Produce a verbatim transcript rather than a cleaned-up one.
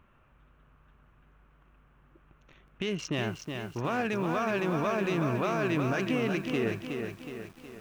Песня «Валим, валим, валим, валим на гелике».